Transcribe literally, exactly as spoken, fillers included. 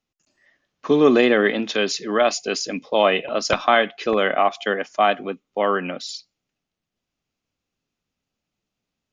Pullo later enters Erastes' employ as a hired killer after a fight with Vorenus.